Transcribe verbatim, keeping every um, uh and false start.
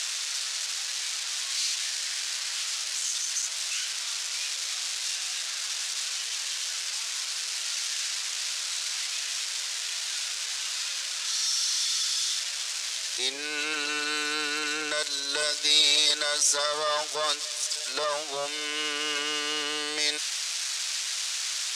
إن الذين سبقت لهم من